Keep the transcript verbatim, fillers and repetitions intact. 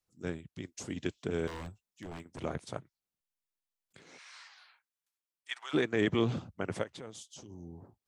they've been treated uh, during the lifetime. It will enable manufacturers to